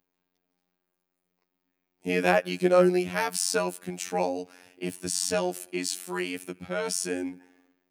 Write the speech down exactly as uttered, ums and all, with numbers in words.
Hear that? You can only have self-control if the self is free, if the person